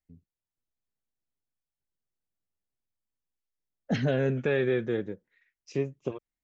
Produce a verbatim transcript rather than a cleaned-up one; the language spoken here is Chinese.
嗯，对对对对，其实怎么？